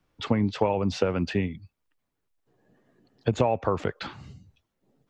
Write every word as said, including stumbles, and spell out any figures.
between twelve and seventeen. It's all perfect.